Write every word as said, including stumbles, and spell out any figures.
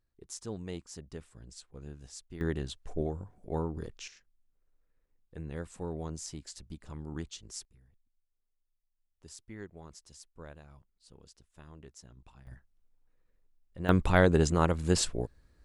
it still makes a difference whether the spirit is poor or rich, and therefore one seeks to become rich in spirit. The spirit wants to spread out so as to found its empire, an empire that is not of this world,